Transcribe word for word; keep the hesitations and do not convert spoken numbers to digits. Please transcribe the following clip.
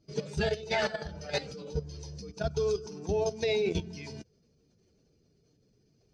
Coitado do homem que